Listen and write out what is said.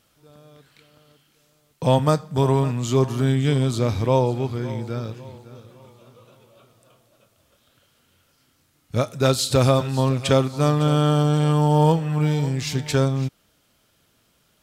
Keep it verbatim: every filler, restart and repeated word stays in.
آمد برون ذریه زهرا و حیدر، بعد از تحمل کردن عمری شکن